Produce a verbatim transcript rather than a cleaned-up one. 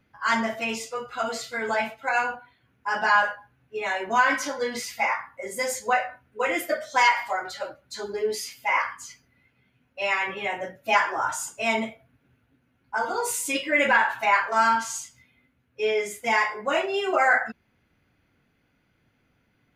on the Facebook post for Life Pro about, you know, you want to lose fat. Is this what, what is the platform to, to lose fat and, you know, the fat loss? And a little secret about fat loss is that when you are